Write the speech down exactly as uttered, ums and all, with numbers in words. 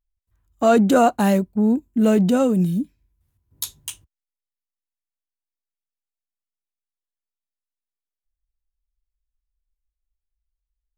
Ọjọ́ Àìkú lọjọ́ òní.